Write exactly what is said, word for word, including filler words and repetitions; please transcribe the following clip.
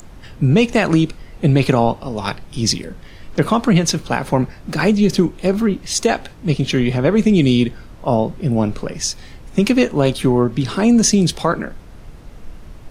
Make that leap and make it all a lot easier. Their comprehensive platform guides you through every step, making sure you have everything you need all in one place. Think of it like your behind-the-scenes partner.